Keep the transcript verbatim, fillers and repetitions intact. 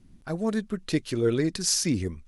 I wanted particularly to see him,